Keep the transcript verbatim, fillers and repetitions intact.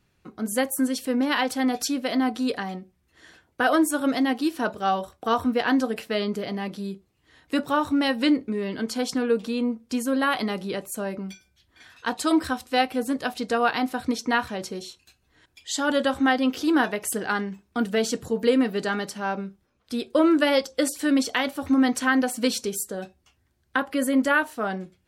und setzen sich für mehr alternative Energie ein. Bei unserem Energieverbrauch brauchen wir andere Quellen der Energie. Wir brauchen mehr Windmühlen und Technologien, die Solarenergie erzeugen. Atomkraftwerke sind auf die Dauer einfach nicht nachhaltig. Schau dir doch mal den Klimawechsel an und welche Probleme wir damit haben. Die Umwelt ist für mich einfach momentan das Wichtigste. Abgesehen davon